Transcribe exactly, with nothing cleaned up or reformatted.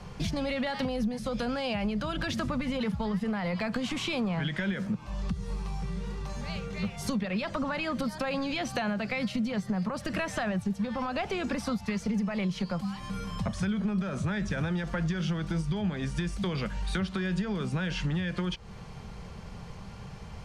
С ребятами из Minnesota Nei. Они только что победили в полуфинале. Как ощущения? Великолепно. Супер. Я поговорил тут с твоей невестой. Она такая чудесная. Просто красавица. Тебе помогает ее присутствие среди болельщиков? Абсолютно да. Знаете, она меня поддерживает из дома и здесь тоже. Все, что я делаю, знаешь, меня это очень...